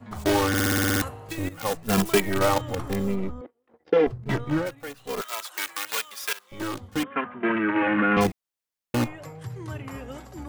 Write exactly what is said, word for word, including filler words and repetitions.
to help them figure out what they need. So, you're, you're at PricewaterhouseCoopers, like you said, you're pretty comfortable in your role now.